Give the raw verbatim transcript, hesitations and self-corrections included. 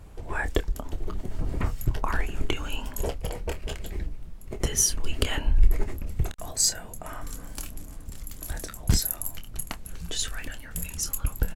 What are you doing this weekend? Also, um, let's also just write on your face a little bit.